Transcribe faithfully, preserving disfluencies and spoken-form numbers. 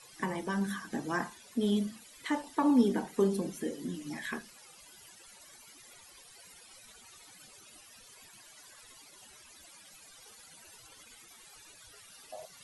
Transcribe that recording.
อะไรบ้างคะแบบว่ามีถ้าต้องมีแบบคนส่งเสริมอย่างเงี้ยค่ะ